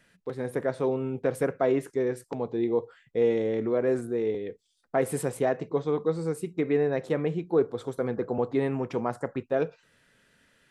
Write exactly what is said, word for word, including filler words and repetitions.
pues en este caso un tercer país que es, como te digo, eh, lugares de países asiáticos o cosas así que vienen aquí a México y pues justamente como tienen mucho más capital,